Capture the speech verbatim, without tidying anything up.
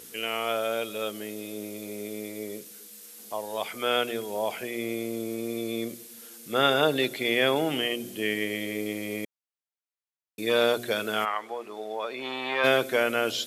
العالمين الرحمن الرحيم مالك يوم الدين إياك نعبد وإياك نستعين